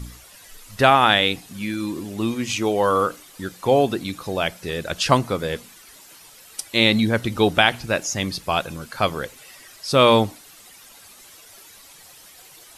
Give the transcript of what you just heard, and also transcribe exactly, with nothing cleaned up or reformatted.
die, you lose your your gold that you collected, a chunk of it, and you have to go back to that same spot and recover it. So